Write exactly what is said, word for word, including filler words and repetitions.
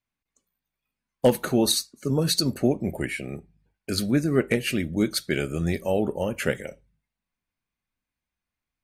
Of course, the most important question is whether it actually works better than the old eye tracker.